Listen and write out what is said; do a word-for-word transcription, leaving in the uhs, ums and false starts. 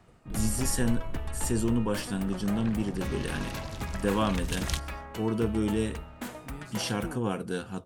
dizi sen sezonu başlangıcından biridir böyle hani devam eden. Orada böyle bir şarkı vardı. Hatta